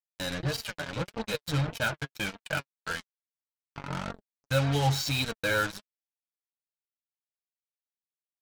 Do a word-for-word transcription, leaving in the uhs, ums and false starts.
and in his turn, which we'll get to in chapter two, chapter three, uh, then we'll see that there's